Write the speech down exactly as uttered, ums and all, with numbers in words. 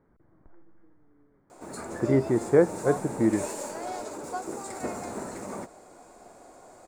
Третья часть А четыре.